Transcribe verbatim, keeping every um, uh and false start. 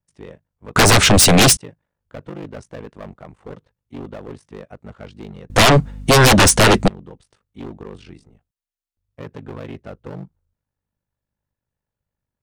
в оказавшемся месте, которые доставят вам комфорт и удовольствие от нахождения там и не доставят неудобств и угроз жизни. Это говорит о том,